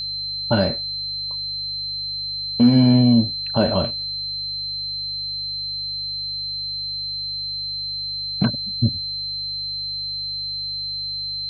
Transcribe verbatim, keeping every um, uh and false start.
はい。うーん。はいはい。